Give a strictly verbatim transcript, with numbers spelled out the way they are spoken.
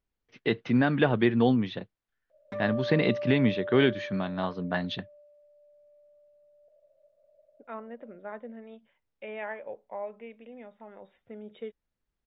ettiğinden bile haberin olmayacak. Yani bu seni etkilemeyecek. Öyle düşünmen lazım bence. Anladım. Zaten hani eğer o algıyı bilmiyorsan ve o sistemin içerisinde